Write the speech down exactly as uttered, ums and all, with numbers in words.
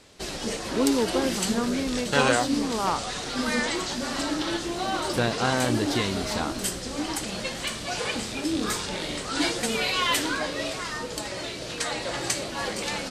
我有办法让妹妹高兴了。在安安的建议下，